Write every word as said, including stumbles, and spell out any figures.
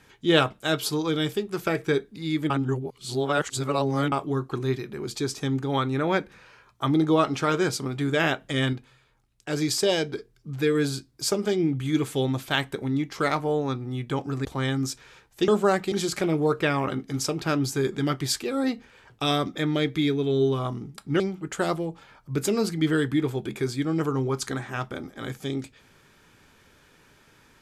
Yeah, absolutely. And I think the fact that even under Zlavash of it online, not work related. It was just him going, you know what? I'm going to go out and try this. I'm going to do that. And as he said, there is something beautiful in the fact that when you travel and you don't really plans, things nerve-wracking just kind of work out. And, and sometimes they, they might be scary. Um, it might be a little um, nerve with travel. But sometimes it can be very beautiful because you don't never know what's going to happen. And I think